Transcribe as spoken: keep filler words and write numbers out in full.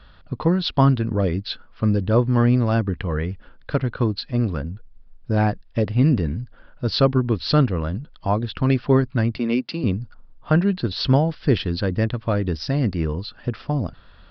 A correspondent writes from the Dove Marine Laboratory, Cuttercoats, England, that at Hindon, a suburb of Sunderland, August twenty-fourth, nineteen eighteen, hundreds of small fishes identified as sand eels had fallen.